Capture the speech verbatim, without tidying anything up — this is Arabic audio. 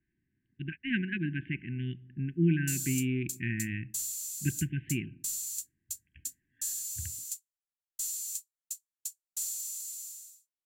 وضحتيها من قبل بس هيك انه نقولها ب بالتفاصيل.